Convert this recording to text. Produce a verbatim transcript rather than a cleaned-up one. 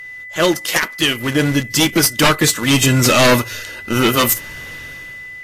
held captive within the deepest, darkest regions of, of